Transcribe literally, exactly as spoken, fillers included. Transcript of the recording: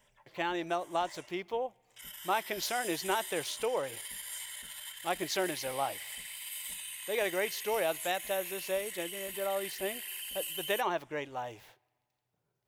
County, lots of people. My concern is not their story. My concern is their life. They got a great story. I was baptized this age. I did all these things. But they don't have a great life.